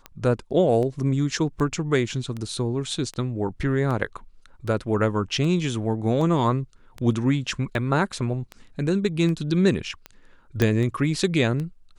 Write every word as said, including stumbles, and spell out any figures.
that all the mutual perturbations of the solar system were periodic, that whatever changes were going on would reach a maximum and then begin to diminish, then increase again,